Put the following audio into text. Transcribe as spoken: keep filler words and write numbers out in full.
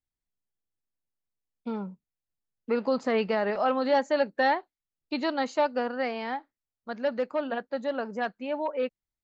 हम्म। बिल्कुल सही कह रहे हो। और मुझे ऐसे लगता है कि जो नशा कर रहे हैं, मतलब देखो लत जो लग जाती है वो एक